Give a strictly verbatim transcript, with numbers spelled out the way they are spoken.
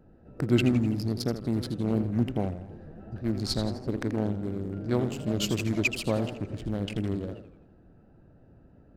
dois mil e dezassete tinha sido um ano muito bom. Realização para cada um deles nas suas vidas pessoais, profissionais e familiares.